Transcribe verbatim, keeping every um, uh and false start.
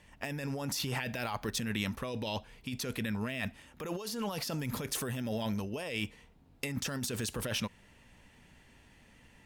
And then once he had that opportunity in pro ball, he took it and ran. But it wasn't like something clicked for him along the way in terms of his professional.